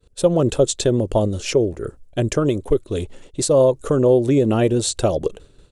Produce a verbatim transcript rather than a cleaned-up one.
Someone touched him upon the shoulder, and turning quickly, he saw Colonel Leonidas Talbot.